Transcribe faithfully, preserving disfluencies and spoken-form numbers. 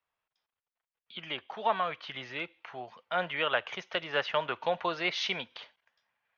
Il est couramment utilisé pour induire la cristallisation de composés chimiques.